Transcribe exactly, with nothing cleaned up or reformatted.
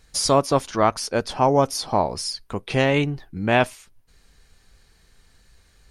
sorts of drugs at Howard's house: cocaine, meth.